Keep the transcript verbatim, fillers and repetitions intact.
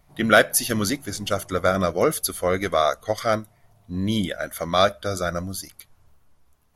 Dem Leipziger Musikwissenschaftler Werner Wolf zufolge war Kochan „nie ein Vermarkter seiner Musik“.